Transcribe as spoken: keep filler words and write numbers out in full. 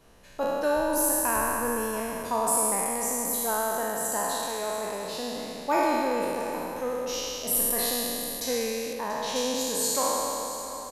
But those are the main policy mechanisms rather than a statutory obligation. Why do you believe that approach is sufficient to uh, change the structure